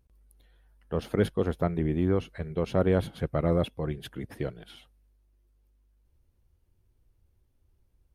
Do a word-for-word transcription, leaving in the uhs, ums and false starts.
Los frescos están divididos en dos áreas separadas por inscripciones.